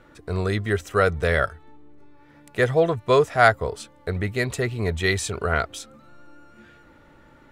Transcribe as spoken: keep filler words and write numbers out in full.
and leave your thread there. Get hold of both hackles and begin taking adjacent wraps.